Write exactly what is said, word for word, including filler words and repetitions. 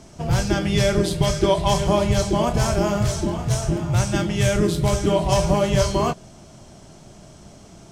منم یه روز با دعاهای مادرم، منم یه روز با دعاهای مادرم